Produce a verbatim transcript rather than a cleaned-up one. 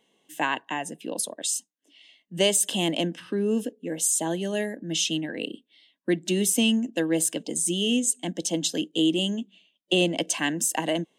fat as a fuel source. This can improve your cellular machinery, reducing the risk of disease and potentially aiding in attempts at